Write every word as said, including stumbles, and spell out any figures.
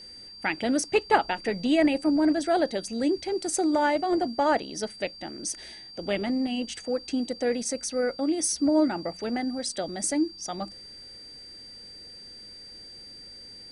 Franklin was picked up after D N A from one of his relatives linked him to saliva on the bodies of victims. The women aged fourteen to thirty-six were only a small number of women who are still missing. Some of